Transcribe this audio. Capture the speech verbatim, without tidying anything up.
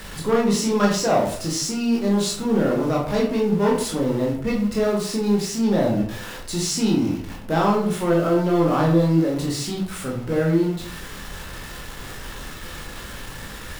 It's going to see myself, to sea in a schooner with a piping boatswain and pig-tailed singing seamen, to sea, bound for an unknown island and to seek for buried